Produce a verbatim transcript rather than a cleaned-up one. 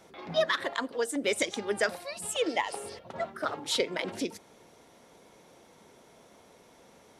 Wir machen am großen Wässerchen unser Füßchen nass. Du komm schön, mein Pfiff.